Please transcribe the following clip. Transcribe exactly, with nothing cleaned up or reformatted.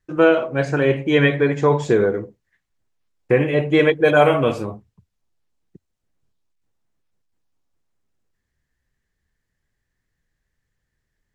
Da mesela etli yemekleri çok severim. Senin etli yemekleri aran nasıl?